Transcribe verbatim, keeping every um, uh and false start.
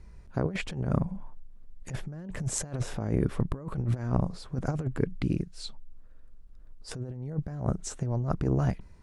I wish to know if man can satisfy you for broken vows with other good deeds, so that in your balance they will not be light.